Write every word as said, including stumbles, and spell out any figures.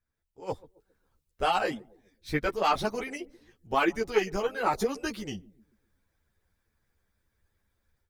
ওহ তাই? সেটা তো আশা করিনি। বাড়িতে তো এই ধরনের আচরণ দেখিনি।